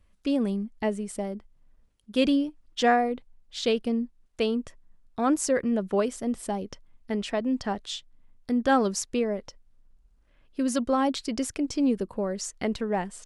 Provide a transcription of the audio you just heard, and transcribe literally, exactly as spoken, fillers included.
feeling, as he said, giddy, jarred, shaken, faint, uncertain of voice and sight, and tread and touch, and dull of spirit. He was obliged to discontinue the course and to rest,